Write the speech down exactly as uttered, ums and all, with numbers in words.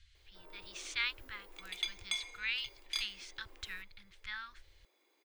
that he sank backwards with his great face upturned and fell